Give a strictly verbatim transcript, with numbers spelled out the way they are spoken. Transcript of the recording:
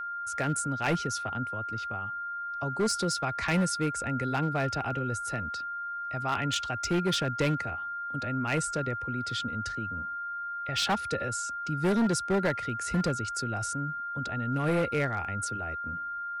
des ganzen Reiches verantwortlich war. Augustus war keineswegs ein gelangweilter Adoleszent. Er war ein strategischer Denker und ein Meister der politischen Intrigen. Er schaffte es, die Wirren des Bürgerkriegs hinter sich zu lassen und eine neue Ära einzuleiten.